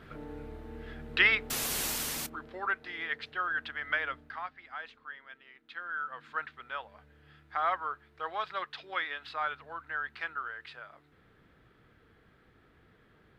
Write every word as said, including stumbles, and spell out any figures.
D reported the exterior to be made of coffee ice cream and the interior of French vanilla. However, there was no toy inside as ordinary Kinder Eggs have.